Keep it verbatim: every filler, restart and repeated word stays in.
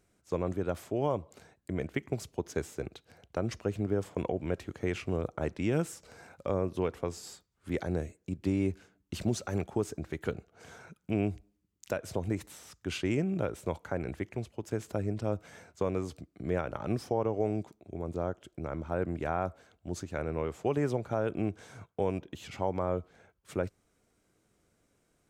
sondern wir davor im Entwicklungsprozess sind, dann sprechen wir von Open Educational Ideas, äh, so etwas wie eine Idee, ich muss einen Kurs entwickeln. Da ist noch nichts geschehen, da ist noch kein Entwicklungsprozess dahinter, sondern es ist mehr eine Anforderung, wo man sagt, in einem halben Jahr muss ich eine neue Vorlesung halten und ich schaue mal, vielleicht